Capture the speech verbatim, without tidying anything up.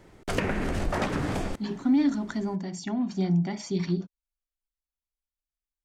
Les premières représentations viennent d'Assyrie.